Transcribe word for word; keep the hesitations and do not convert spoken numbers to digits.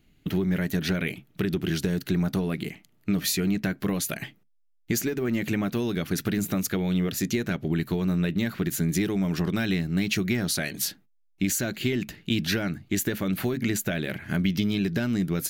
умирать от жары, предупреждают климатологи. Но все не так просто. Исследование климатологов из Принстонского университета опубликовано на днях в рецензируемом журнале Nature Geoscience. Исаак Хельт и Джан и Стефан Фойглисталер объединили данные двадцати